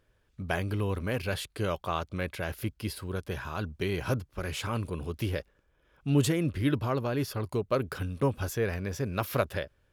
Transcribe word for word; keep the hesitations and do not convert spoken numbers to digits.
بنگلور میں رش کے اوقات میں ٹریفک کی صورت حال بے حد پریشان کن ہوتی ہے۔ مجھے ان بھیڑ بھاڑ والی سڑکوں پر گھنٹوں پھنسے رہنے سے نفرت ہے۔